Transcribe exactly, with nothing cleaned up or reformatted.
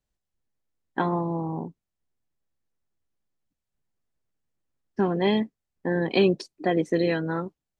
ああ、そうね。うん、縁切ったりするよな。